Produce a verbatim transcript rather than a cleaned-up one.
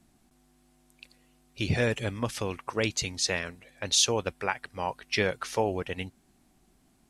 He heard a muffled grating sound and saw the black mark jerk forward an inch.